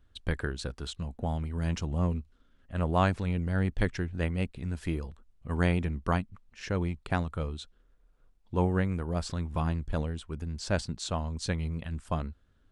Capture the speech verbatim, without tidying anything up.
pickers at the Snoqualmie Ranch alone, and a lively and merry picture they make in the field, arrayed in bright, showy calicos, lowering the rustling vine pillars with incessant song, singing, and fun.